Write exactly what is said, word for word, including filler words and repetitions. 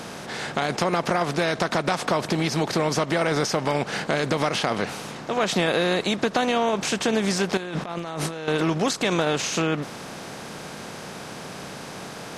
to naprawdę taka dawka optymizmu, którą zabiorę ze sobą do Warszawy. No właśnie, i pytanie o przyczyny wizyty pana w Lubuskiem.